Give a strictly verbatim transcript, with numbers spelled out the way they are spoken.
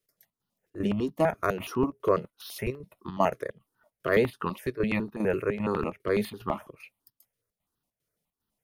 Limita al sur con Sint Maarten, país constituyente del Reino de los Países Bajos.